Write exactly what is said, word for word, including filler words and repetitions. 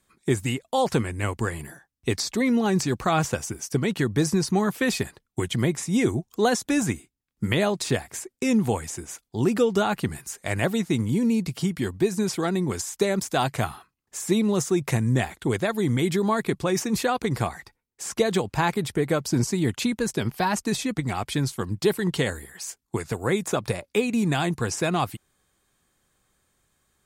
is the ultimate no-brainer. It streamlines your processes to make your business more efficient, which makes you less busy. Mail checks, invoices, legal documents, and everything you need to keep your business running with Stamps dot com. Seamlessly connect with every major marketplace and shopping cart. Schedule package pickups and see your cheapest and fastest shipping options from different carriers with rates up to eighty-nine percent off.